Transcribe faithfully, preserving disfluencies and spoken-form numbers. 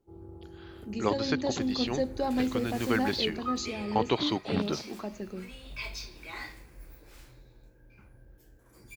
Lors de cette Gizontasun compétition, kontzeptua elle maiz connaît une nouvelle aipatzen da blessure. eutanasia En torse au lehenik coude, edo ukatzeko.